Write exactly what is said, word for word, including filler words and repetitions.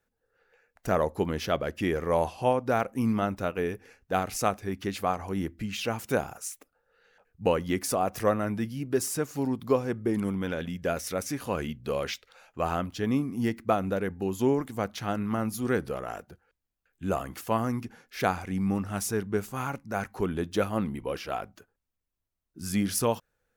تراکم شبکه راه‌ها در این منطقه در سطح کشورهای پیشرفته است. با یک ساعت رانندگی به سه فرودگاه بین المللی دسترسی خواهید داشت و همچنین یک بندر بزرگ و چند منظوره دارد. لانگفانگ شهری منحصر به فرد در کل جهان می باشد. زیرساخت